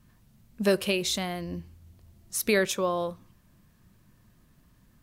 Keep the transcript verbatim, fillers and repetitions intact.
vocation, spiritual,